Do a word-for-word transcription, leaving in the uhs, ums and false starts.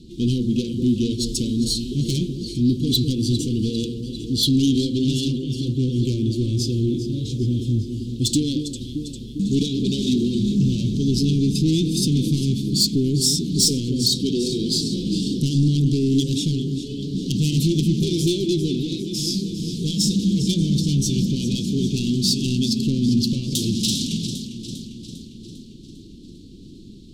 And here we get Bugatti turns. Okay. And the pushing pedals in front of it. There's some reverb in there. It's got built-in gain as well, so that should be helpful. Let's do it. We don't have an only one. Right, but there's an eighty-three, seventy-five squids. So squiddle is. That might be a shout. I think if you, if you put the only one X, that's a bit more expensive by about forty pounds, and it's chrome and sparkly.